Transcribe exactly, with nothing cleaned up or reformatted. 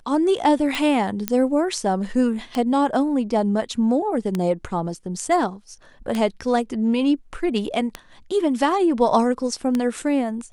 On the other hand, there were some who had not only done much more than they had promised themselves, but had collected many pretty and even valuable articles from their friends.